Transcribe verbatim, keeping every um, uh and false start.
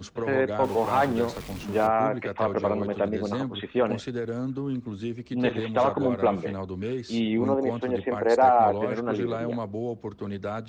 Hace pocos años, ya que estaba preparándome también unas oposiciones, necesitaba como un plan B. Y uno de mis sueños siempre era tener una librería.